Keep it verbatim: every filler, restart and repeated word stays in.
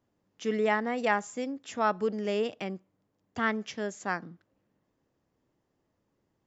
Juliana Yasin Chua Boon Lay and Tan Che Sang